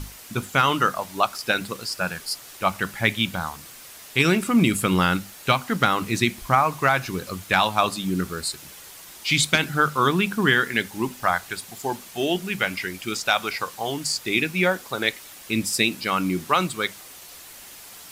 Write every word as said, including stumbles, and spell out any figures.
the founder of Lux Dental Aesthetics, Doctor Peggy Bound. Hailing from Newfoundland, Doctor Bound is a proud graduate of Dalhousie University. She spent her early career in a group practice before boldly venturing to establish her own state-of-the-art clinic in Saint John, New Brunswick,